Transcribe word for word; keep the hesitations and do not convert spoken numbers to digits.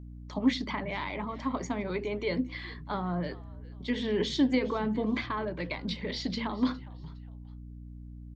同时谈恋爱，然后他好像有一点点，呃，就是世界观崩塌了的感觉，是这样吗？